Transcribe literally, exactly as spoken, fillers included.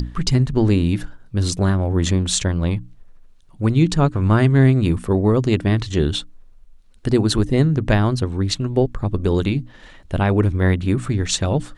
"Pretend to believe," Missus Lammel resumed sternly, "when you talk of my marrying you for worldly advantages, that it was within the bounds of reasonable probability that I would have married you for yourself?